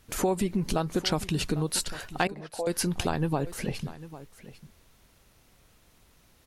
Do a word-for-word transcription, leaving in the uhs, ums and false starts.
vorwiegend landwirtschaftlich genutzt, eingestreut sind kleine Waldflächen.